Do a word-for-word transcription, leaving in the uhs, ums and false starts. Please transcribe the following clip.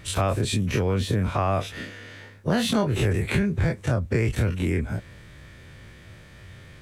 Southeast St Johnstone, Hearts. Let's not be kidding, they couldn't pick a better game.